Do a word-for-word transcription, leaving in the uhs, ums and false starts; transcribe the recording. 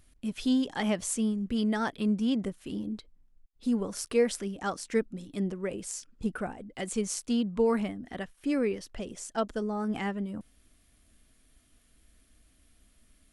If he I have seen be not indeed the fiend, he will scarcely outstrip me in the race," he cried, as his steed bore him at a furious pace up the long avenue.